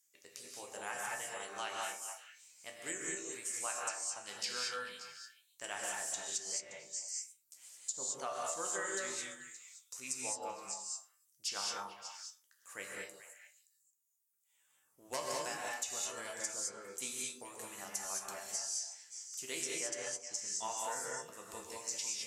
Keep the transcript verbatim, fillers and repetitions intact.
the people that I've had in my life and really reflect on the journey that I had to this day. So without further ado, please welcome John Craven. Welcome back to another episode of the Or Coming Out Podcast. Today's guest is an author of a book that has changed